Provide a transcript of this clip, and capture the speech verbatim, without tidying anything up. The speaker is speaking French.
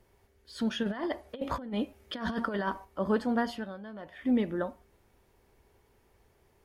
Son cheval, éperonné, caracola, retomba sur un homme à plumet blanc.